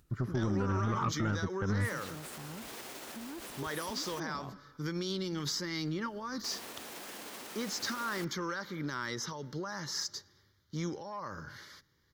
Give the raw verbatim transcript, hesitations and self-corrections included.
Now we remind you that we're there. Might also have the meaning of saying, you know what? It's time to recognize how blessed you are.